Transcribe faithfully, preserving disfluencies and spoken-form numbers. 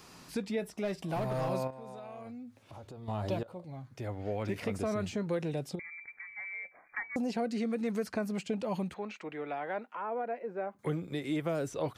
Sind die jetzt gleich laut oh, rausposaunen? Warte mal. Da, ja, gucken wir. Der Wally. Du kriegst auch noch einen schönen Beutel dazu. Wenn du nicht heute hier mitnehmen willst, kannst du bestimmt auch im Tonstudio lagern, aber da ist er. Und eine Eva ist auch